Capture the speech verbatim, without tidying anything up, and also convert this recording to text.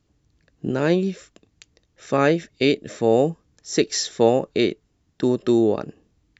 nine five eight four six four eight two two one